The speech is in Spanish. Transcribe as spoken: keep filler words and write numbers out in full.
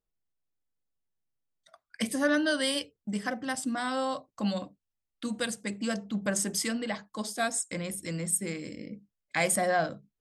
Estás hablando de dejar plasmado como tu perspectiva, tu percepción de las cosas en, es- en ese, a esa edad.